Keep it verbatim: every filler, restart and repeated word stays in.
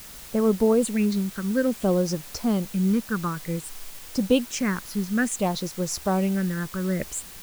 There were boys ranging from little fellows of ten in knickerbockers to big chaps whose mustaches were sprouting on their upper lips,